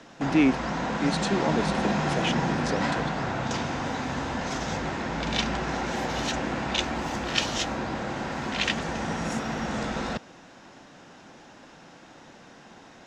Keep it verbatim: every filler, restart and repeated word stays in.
Indeed, he is too honest for the profession he has entered.